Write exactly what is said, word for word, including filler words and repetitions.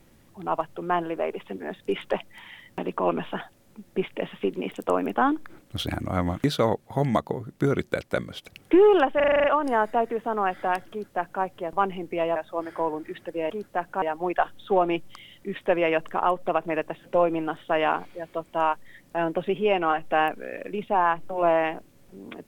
on avattu Manly Bayssä myös piste, eli kolmessa pisteessä Sydneyssä toimitaan. No sehän on aivan iso homma, kun pyörittää tämmöistä. Kyllä se on, ja täytyy sanoa, että kiittää kaikkia vanhempia ja Suomi-koulun ystäviä ja kiittää kaikkia muita Suomi-ystäviä, jotka auttavat meitä tässä toiminnassa. Ja, ja tota, on tosi hienoa, että lisää tulee